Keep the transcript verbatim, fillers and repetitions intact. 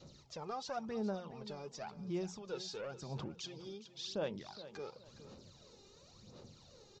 讲到善变呢，我们就要讲耶稣的十二宗徒之一圣雅各。